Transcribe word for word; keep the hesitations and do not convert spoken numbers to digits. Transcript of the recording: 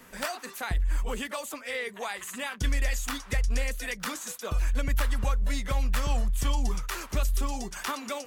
Healthy type, well here goes some egg whites. Now give me that sweet, that nasty, that gushy stuff. Let me tell you what we gon' do. Two plus two, I'm gon'